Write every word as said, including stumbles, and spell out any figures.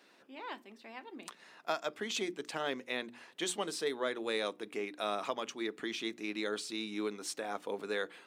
Yeah, thanks for having me. Uh, appreciate the time, and just want to say right away out the gate uh, how much we appreciate the A D R C, you and the staff over there.